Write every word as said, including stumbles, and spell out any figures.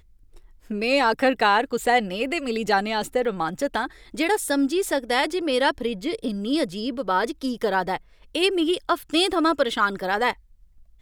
में आखरकार कुसै नेहे दे मिली जाने आस्तै रोमांचत आं जेह्ड़ा समझी सकदा ऐ जे मेरा फ्रिज इन्नी अजीब अबाज की करा दा ऐ, एह् मिगी हफ्तें थमां परेशान करा दा ऐ!